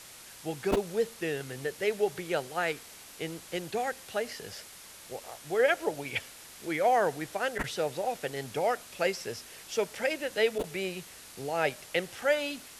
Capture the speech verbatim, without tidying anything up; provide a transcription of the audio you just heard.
will go with them and that they will be a light in, in dark places. Wherever we, we are, we find ourselves often in dark places. So pray that they will be light, and pray